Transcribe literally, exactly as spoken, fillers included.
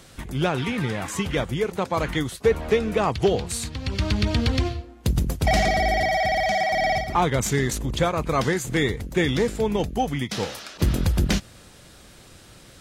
La línea sigue abierta para que usted tenga voz. Hágase escuchar a través de teléfono público